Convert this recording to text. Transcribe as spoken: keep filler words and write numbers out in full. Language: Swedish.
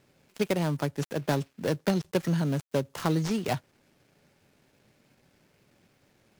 skickade hem faktiskt ett bälte, ett bälte från hennes talje.